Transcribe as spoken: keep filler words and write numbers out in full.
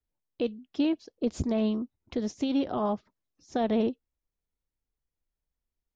It gives its name to the city of Surrey.